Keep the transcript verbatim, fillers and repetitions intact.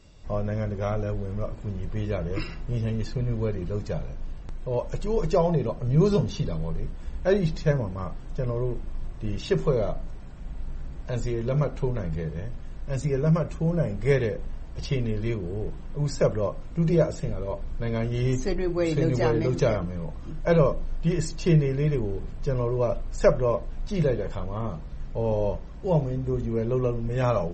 哦，那个那个来问了，妇女背下来，你像你孙女我的老家的，哦，就教你了，没有种系的我的，哎，一天嘛嘛，在那路的西坡啊，俺是那么偷难给的，俺是那么偷难给的。千年里哦，我说不了，都得要生下了，那个伊，生女为老家没有，哎咯，第千年里头，讲老路啊，说不了，寄来的看嘛，哦，我们都以为老了没下了。